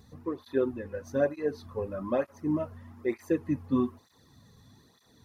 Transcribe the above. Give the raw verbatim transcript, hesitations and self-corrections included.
proporción de las áreas con la máxima exactitud.